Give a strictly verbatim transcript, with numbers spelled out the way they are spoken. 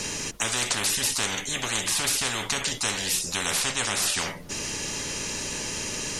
Avec le système hybride socialo-capitaliste de la Fédération,